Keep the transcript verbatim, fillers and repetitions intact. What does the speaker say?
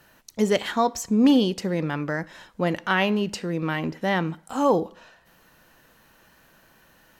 is it helps me to remember when I need to remind them, oh,